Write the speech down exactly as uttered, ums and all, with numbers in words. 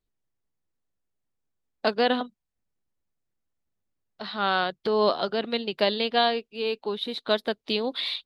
अगर हम, हाँ तो अगर मैं निकलने का ये कोशिश कर सकती हूँ